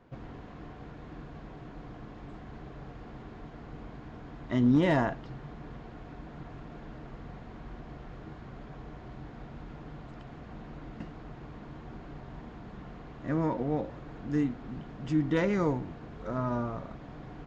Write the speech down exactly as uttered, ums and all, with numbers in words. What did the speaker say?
And yet, and well, well the Judeo uh,